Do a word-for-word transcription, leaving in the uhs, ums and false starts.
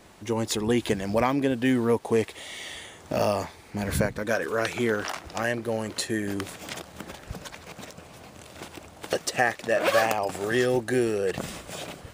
joints are leaking. And what I'm going to do real quick, uh, matter of fact, I got it right here. I am going to attack that valve real good.